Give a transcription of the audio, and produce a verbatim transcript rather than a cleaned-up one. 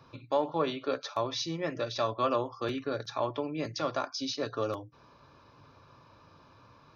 包括一个朝西面的小阁楼和一个朝东面较大机械的阁楼。